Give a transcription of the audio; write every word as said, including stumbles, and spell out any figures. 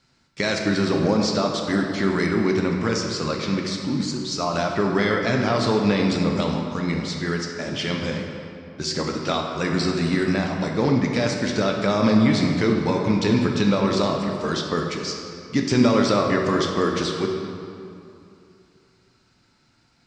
Casper's is a one-stop spirit curator with an impressive selection of exclusive, sought-after, rare, and household names in the realm of premium spirits and champagne. Discover the top flavors of the year now by going to Caspers dot com and using code welcome ten for ten dollars off your first purchase. Get ten dollars off your first purchase with